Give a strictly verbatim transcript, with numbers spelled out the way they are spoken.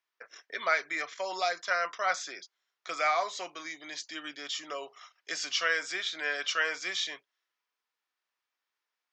It might be a full lifetime process. Because I also believe in this theory that, you know, it's a transition, and a transition